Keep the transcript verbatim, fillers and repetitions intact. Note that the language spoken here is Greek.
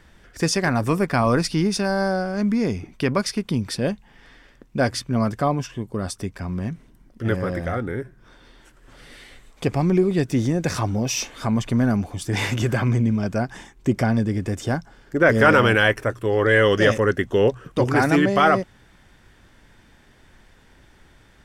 Χθες έκανα δώδεκα ώρες και γύρισα N B A και Bucks και Kings, ε. Εντάξει, πνευματικά όμως κουραστήκαμε. Πνευματικά, ε, ναι. Και πάμε λίγο γιατί γίνεται χαμός. Χαμός και εμένα μου έχουν στείλει και τα μηνύματα. Τι κάνετε και τέτοια. Κοίτα, ε, κάναμε ένα έκτακτο, ωραίο, διαφορετικό. Ε, το κάναμε... πάρα...